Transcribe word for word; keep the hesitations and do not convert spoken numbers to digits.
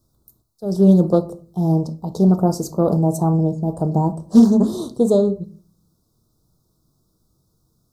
So I was reading a book and I came across this quote, and that's how I'm going to make my comeback. Because I